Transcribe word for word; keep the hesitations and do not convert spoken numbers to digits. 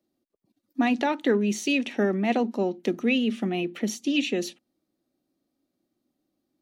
My doctor received her medical degree from a prestigious